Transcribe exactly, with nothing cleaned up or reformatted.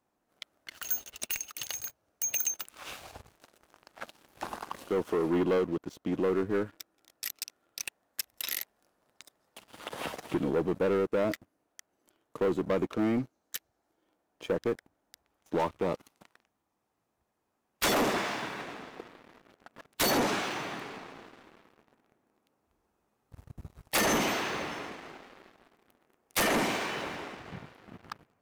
Go for a reload with the speed loader here. Getting a little bit better at that. Close it by the crane. Check it. It's locked up.